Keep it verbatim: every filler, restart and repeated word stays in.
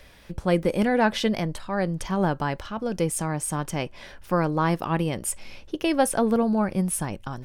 played the introduction and Tarantella by Pablo de Sarasate for a live audience. He gave us a little more insight on